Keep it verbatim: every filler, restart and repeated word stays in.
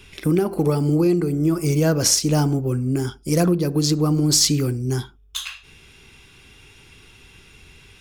Lunaku lwa muwendo nnyo eri abasiraamu bonna era lujaguzibwa mu nsi yonna.